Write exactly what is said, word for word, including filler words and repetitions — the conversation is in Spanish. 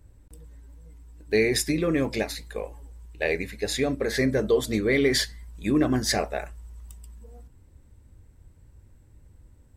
De estilo neoclásico, la edificación presenta dos niveles y una mansarda.